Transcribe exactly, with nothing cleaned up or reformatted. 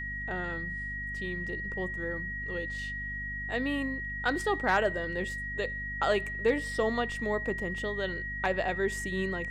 um, team didn't pull through, which, I mean, I'm still proud of them. There's, there, like, there's so much more potential than I've ever seen, like,